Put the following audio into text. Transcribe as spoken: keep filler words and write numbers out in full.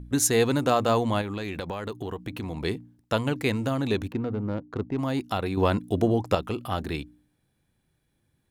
ഒരു സേവനദാതാവുമായുള്ള ഇടപാട് ഉറപ്പിക്കും മുമ്പേ തങ്ങൾക്ക് എന്താണ് ലഭിക്കുന്നതെന്ന് കൃത്യമായി അറിയുവാൻ ഉപഭോക്താക്കൾ ആഗ്രഹിക്കുന്നു.